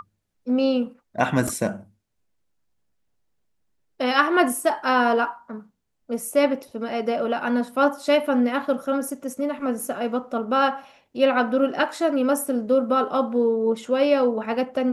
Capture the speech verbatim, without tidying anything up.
مين؟ احمد السقا. آه، احمد السقا لا، مش ثابت في ادائه. لا انا فات- شايفه ان اخر خمس ست سنين احمد السقا يبطل بقى يلعب دور الاكشن، يمثل دور بقى الاب وشويه وحاجات تانية